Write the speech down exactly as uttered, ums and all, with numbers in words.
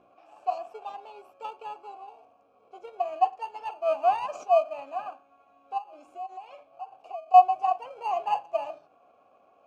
सासू माँ मैं इसका क्या करूँ? तुझे मेहनत करने का बहुत शौक है ना, तो इसे ले और खेतों में जाकर मेहनत कर।